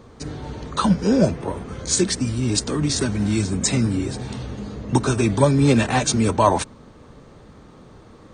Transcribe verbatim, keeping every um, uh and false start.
Come on, bro. sixty years, thirty-seven years, and ten years. Because they brung me in and asked me about a